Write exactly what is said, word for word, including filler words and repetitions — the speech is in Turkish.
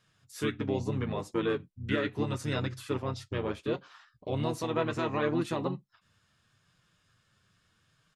Sürekli bozduğum bir mouse. Böyle bir ay kullanırsın yanındaki tuşları falan çıkmaya başlıyor. Ondan sonra ben mesela Rival'ı çaldım.